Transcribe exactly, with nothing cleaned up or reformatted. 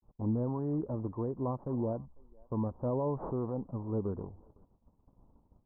in memory of the great Lafayette, from a fellow servant of liberty.